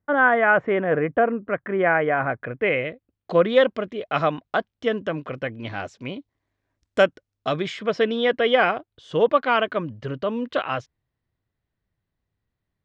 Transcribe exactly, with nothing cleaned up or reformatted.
अनायासेन रिटर्न् प्रक्रियायाः कृते कोरियर् प्रति अहम् अत्यन्तं कृतज्ञः अस्मि। तत् अविश्वसनीयतया सोपकारकं द्रुतं च आसीत्।